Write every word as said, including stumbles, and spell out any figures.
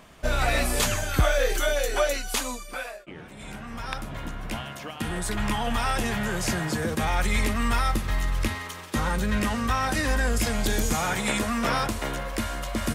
Losing all my innocence, yeah, body on my, finding all my innocence, yeah, body on my.